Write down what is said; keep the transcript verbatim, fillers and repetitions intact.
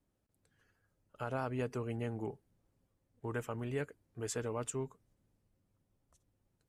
Hara abiatu ginen gu, gure familiak, bezero batzuk...